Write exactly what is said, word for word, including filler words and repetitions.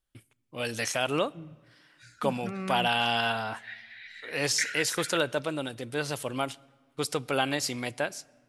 o el dejarlo, como Mm, para... Es, es justo la etapa en donde te empiezas a formar justo planes y metas